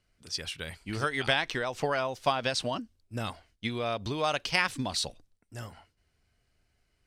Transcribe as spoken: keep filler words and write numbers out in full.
this yesterday. You hurt your back, your L four, L five S one? No. You uh, blew out a calf muscle? No.